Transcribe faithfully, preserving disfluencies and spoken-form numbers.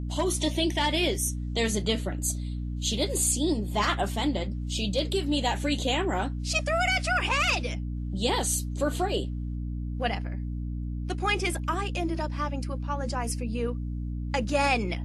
supposed to think that is? There's a difference. She didn't seem that offended. She did give me that free camera. She threw it at your head! Yes, for free. Whatever. The point is, I ended up having to apologize for you. Again.